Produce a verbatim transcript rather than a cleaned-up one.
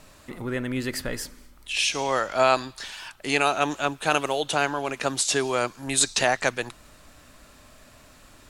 within the music space? Sure. Um, you know, I'm I'm kind of an old timer when it comes to uh, music tech. I've been